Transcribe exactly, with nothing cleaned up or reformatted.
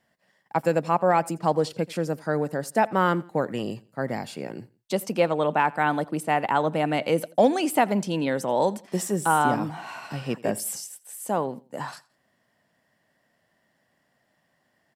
after the paparazzi published pictures of her with her stepmom, Kourtney Kardashian. Just to give a little background, like we said, Alabama is only seventeen years old. This is, um, yeah, I hate this. It's so, ugh.